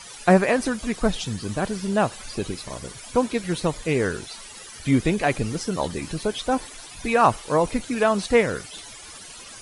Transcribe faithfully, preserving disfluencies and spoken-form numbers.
I have answered three questions, and that is enough, said his father. Don't give yourself airs. Do you think I can listen all day to such stuff? Be off, or I'll kick you downstairs.